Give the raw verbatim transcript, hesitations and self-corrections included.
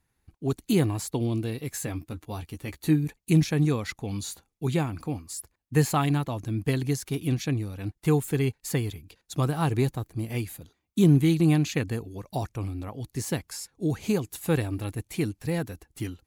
och ett enastående exempel på arkitektur, ingenjörskonst och järnkonst, designat av den belgiske ingenjören Théophile Seyrig som hade arbetat med Eiffel. Invigningen skedde år artonhundraåttiosex och helt förändrade tillträdet till